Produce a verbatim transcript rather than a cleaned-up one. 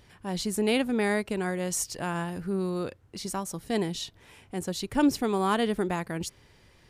Uh, she's a Native American artist uh, who, she's also Finnish, and so she comes from a lot of different backgrounds.